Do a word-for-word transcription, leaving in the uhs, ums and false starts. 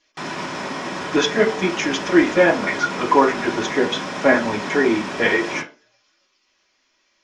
The strip features three families, according to the strip's Family Tree page.